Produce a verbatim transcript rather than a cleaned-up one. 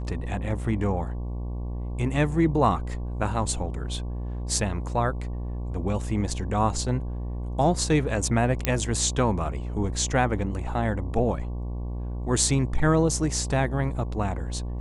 knocked at every door. In every block, the householders, Sam Clark, the wealthy Mister Dawson, all save asthmatic Ezra Stowbody, who extravagantly hired a boy, were seen perilously staggering up ladders